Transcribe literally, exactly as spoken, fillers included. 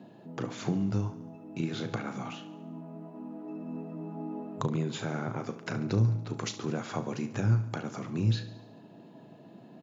profundo y reparador. Comienza adoptando tu postura favorita para dormir